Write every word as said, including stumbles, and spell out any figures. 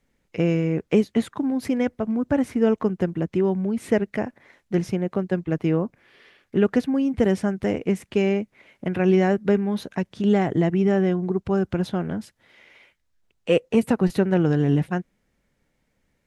Eh, es, es como un cine pa- muy parecido al contemplativo, muy cerca del cine contemplativo. Lo que es muy interesante es que en realidad vemos aquí la, la vida de un grupo de personas. Eh, esta cuestión de lo del elefante